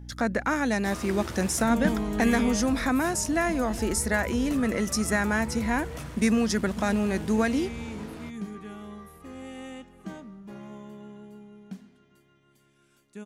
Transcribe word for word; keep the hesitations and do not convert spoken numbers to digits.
قد أعلن في وقت سابق أن هجوم حماس لا يعفي إسرائيل من التزاماتها بموجب القانون الدولي.